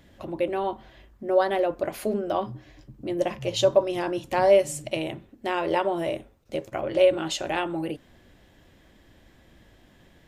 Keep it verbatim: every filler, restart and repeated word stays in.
como que no, no van a lo profundo, mientras que yo con mis amistades, eh, nada, hablamos de, de problemas, lloramos, gritamos.